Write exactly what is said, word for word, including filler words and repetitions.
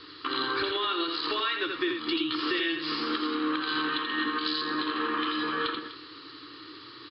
Come on, let's find the fifteen cents.